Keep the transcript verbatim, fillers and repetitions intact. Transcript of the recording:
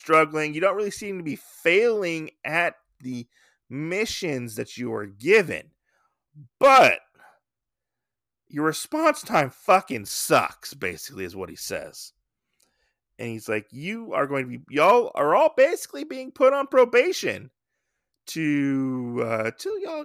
struggling. You don't really seem to be failing at the missions that you are given. But your response time fucking sucks, basically, is what he says. And he's like, you are going to be, y'all are all basically being put on probation to, uh, till y'all